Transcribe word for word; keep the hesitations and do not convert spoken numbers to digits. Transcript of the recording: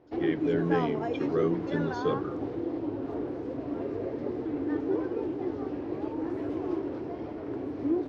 gave their name to roads in the suburb.